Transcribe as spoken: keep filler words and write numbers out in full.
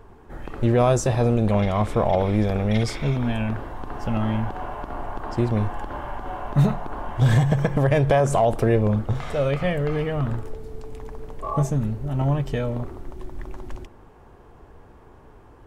You realize it hasn't been going off for all of these enemies? Doesn't matter. It's annoying. Excuse me. Ran past all three of them. So like, hey, where are they going? Listen, I don't want to kill.